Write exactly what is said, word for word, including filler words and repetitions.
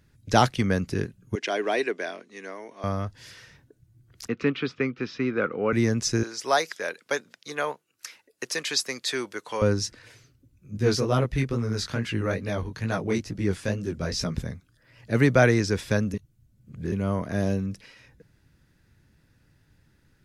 document it, which I write about, you know. Uh, it's interesting to see that audiences like that. But, you know, it's interesting, too, because there's a lot of people in this country right now who cannot wait to be offended by something. Everybody is offended, you know, and